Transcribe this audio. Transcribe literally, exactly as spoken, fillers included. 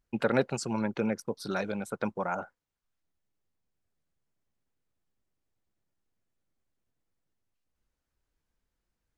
internet en su momento en Xbox Live en esta temporada.